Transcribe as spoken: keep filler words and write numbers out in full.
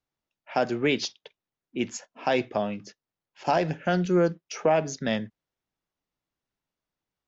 had reached its high point, five hundred tribesmen